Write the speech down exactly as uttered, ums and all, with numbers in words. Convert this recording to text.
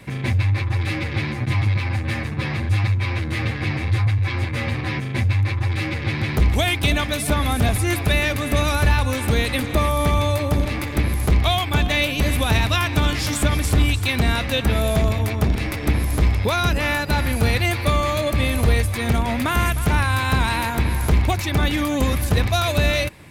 Waking up in someone else's bed was what I was waiting for. All my days, what have I done? She saw me sneaking out the door. What have I been waiting for? Been wasting all my time, watching my youth slip away.